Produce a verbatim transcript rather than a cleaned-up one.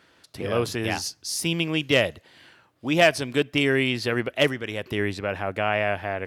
Talos yeah. is yeah. seemingly dead. We had some good theories. Everybody, everybody had theories about how Gaia had a